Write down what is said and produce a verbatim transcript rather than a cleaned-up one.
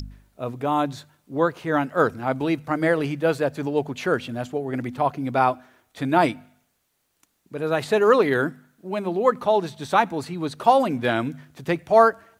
of God's work here on earth. Now, I believe primarily he does that through the local church, and that's what we're going to be talking about tonight. But as I said earlier, when the Lord called his disciples, he was calling them to take part